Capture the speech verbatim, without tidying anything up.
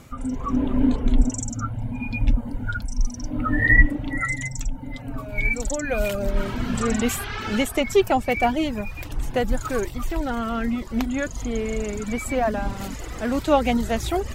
Le rôle de l'esthétique en fait arrive. C'est-à-dire qu'ici on a un milieu qui est laissé à la, à l'auto-organisation.